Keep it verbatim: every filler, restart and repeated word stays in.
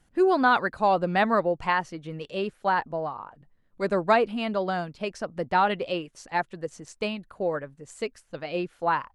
Who will not recall the memorable passage in the A-flat Ballade, where the right hand alone takes up the dotted eighths after the sustained chord of the sixth of A-flat?